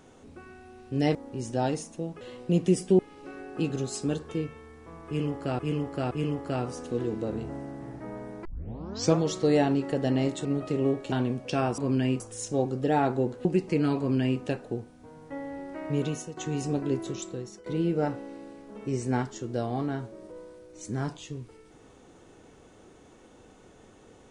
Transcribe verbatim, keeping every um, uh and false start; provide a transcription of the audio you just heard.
ne izdajstvo, niti stup igru smrti i, luka, i, luka, i lukavstvo ljubavi. Samo što ja nikada neću nuti lukijanim čazgom na ist svog dragog, ubiti nogom na itaku. Mirisat ću izmaglicu što je skriva i znaću da ona, znaću